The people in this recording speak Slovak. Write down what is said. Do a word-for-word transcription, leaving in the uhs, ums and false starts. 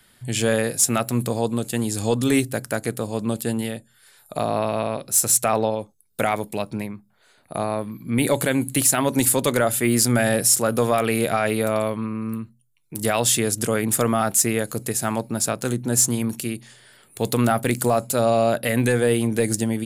že sa na tomto hodnotení zhodli, tak takéto hodnotenie uh, sa stalo právoplatným. Uh, my okrem tých samotných fotografií sme sledovali aj um, ďalšie zdroje informácií, ako tie samotné satelitné snímky, potom napríklad uh, en dé vé index, kde my